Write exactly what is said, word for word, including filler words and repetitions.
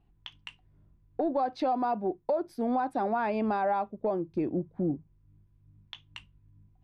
Ụgwọ Chioma bụ otu nwata nwaanyị mara akwụkwọ nke ukwuu.